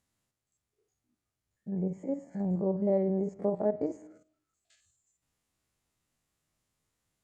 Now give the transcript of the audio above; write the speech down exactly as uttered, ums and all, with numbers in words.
This is, I go here in these properties.